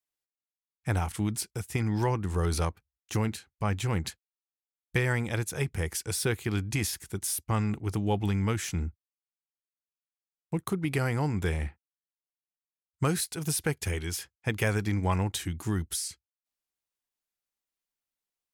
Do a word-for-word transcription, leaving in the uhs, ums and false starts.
And afterwards a thin rod rose up, joint by joint, bearing at its apex a circular disc that spun with a wobbling motion. What could be going on there? Most of the spectators had gathered in one or two groups.